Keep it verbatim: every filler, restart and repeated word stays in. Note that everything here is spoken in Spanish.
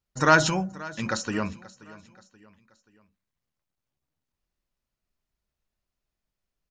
Trazo en Castellón.